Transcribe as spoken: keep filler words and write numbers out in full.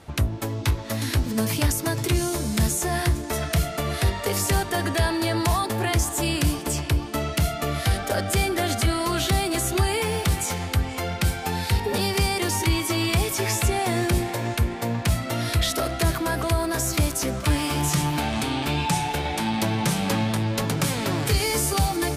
Вновь я смотрю назад, ты все тогда мне мог простить. Тот день дождю уже не смыть, не верю среди этих стен, что так могло на свете быть. Ты словно